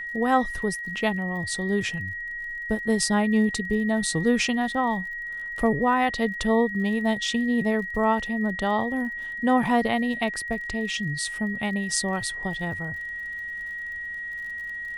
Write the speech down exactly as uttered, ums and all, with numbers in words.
Wealth was the general solution, but this I knew to be no solution at all, for Wyatt had told me that she neither brought him a dollar nor had any expectations from any source whatever.